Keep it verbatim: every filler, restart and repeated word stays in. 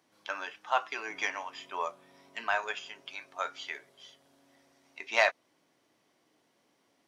the most popular general store in my Western Theme Park series. If you have